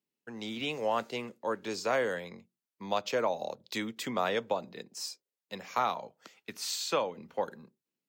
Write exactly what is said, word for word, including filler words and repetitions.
For needing, wanting, or desiring much at all due to my abundance, and how it's so important.